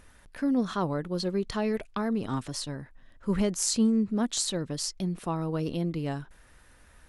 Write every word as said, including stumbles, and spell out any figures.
Colonel Howard was a retired Army officer who had seen much service in faraway India.